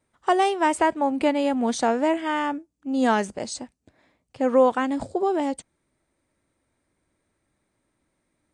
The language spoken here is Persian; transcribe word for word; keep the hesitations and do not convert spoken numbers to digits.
حالا این وسط ممکنه یه مشاور هم نیاز بشه که روغن خوب رو بهتون